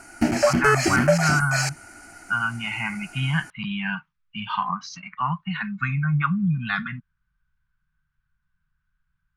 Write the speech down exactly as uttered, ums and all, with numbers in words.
quán ăn, quán uh, uh, nhà hàng này kia á, thì uh, thì họ sẽ có cái hành vi nó giống như là bên